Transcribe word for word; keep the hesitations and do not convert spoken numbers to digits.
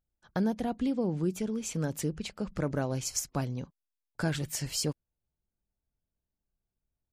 Она торопливо вытерлась и на цыпочках пробралась в спальню. Кажется, все